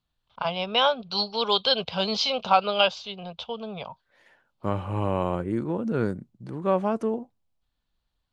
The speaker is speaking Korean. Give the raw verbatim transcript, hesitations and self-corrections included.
아니면 누구로든 변신 가능할 수 있는 초능력. 아하, 이거는 누가 봐도